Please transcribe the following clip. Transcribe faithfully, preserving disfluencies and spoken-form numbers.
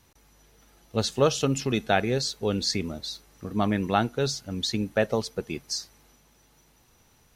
Les flors són solitàries o en cimes, normalment blanques amb cinc pètals petits.